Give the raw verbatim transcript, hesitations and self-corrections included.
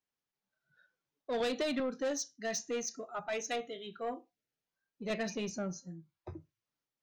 Hogeita hiru urtez Gasteizko apaizgaitegiko irakasle izan zen.